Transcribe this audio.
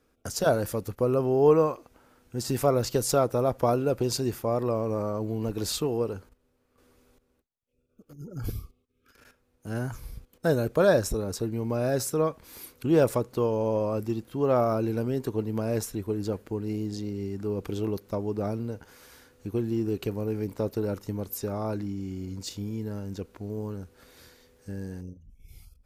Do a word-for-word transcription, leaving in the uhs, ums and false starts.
A Cera hai fatto pallavolo, invece di fare la schiazzata alla palla, pensa di farla a un aggressore. Eh? Eh, nella palestra c'è il mio maestro, lui ha fatto addirittura allenamento con i maestri, quelli giapponesi, dove ha preso l'ottavo dan, e quelli che avevano inventato le arti marziali in Cina, in Giappone. Eh,